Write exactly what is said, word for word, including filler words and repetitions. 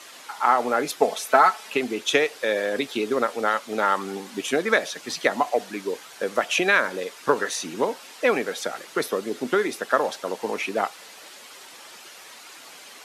ha una risposta che invece eh, richiede una, una, una decisione diversa, che si chiama obbligo eh, vaccinale progressivo e universale. Questo dal mio punto di vista, caro Oscar, lo conosci da